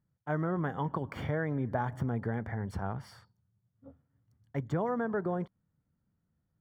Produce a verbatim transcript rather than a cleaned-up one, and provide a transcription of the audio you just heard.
I remember my uncle carrying me back to my grandparents' house. I don't remember going